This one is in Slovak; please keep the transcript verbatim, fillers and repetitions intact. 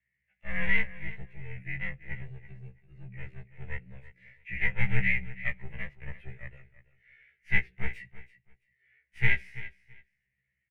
Ale je to tvoja vina, treba za to zobrať zodpovednosť. Čiže hovorím, ako v nás pracuje Adam. Cez pocit, cez